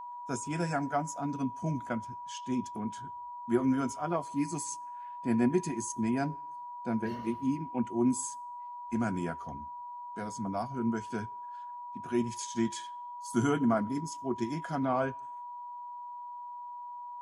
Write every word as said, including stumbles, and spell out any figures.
dass jeder hier am ganz anderen Punkt steht und wenn wir uns alle auf Jesus, der in der Mitte ist, nähern, dann werden wir ihm und uns immer näher kommen. Wer das mal nachhören möchte, die Predigt steht zu hören in meinem lebensbrot punkt de Kanal.